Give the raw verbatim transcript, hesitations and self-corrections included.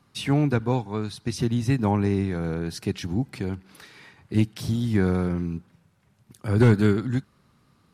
d'abord spécialisée dans les euh, sketchbooks et qui... Euh, de, de,